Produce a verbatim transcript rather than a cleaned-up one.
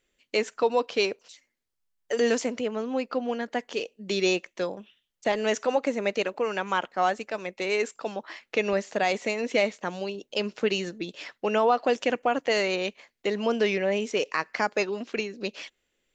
Es como que lo sentimos muy como un ataque directo. O sea, no es como que se metieron con una marca, básicamente es como que nuestra esencia está muy en frisbee. Uno va a cualquier parte de, del mundo y uno dice, acá pego un frisbee.